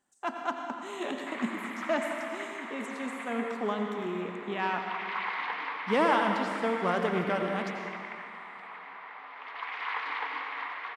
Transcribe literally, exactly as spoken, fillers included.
it's just, it's just so clunky. Yeah. Yeah, I'm just so glad that we've got an extra.